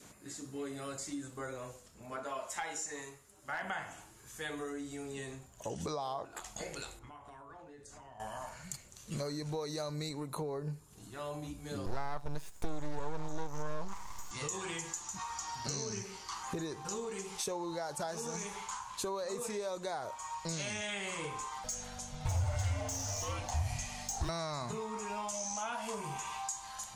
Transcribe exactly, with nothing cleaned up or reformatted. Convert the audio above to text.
This your boy Young Cheeseburger. My dog Tyson. Bye bye. Family reunion. Oh block. Oh block. Macaroni tar. You know your boy Young Meat recording. Young Meat Mill. Live in the studio in the living room. Yeah. Booty. Booty. Mm. Hit it. Booty. Show what we got, Tyson. Booty. Show what A T L got. Mm. Hey. Uh. Booty on my head.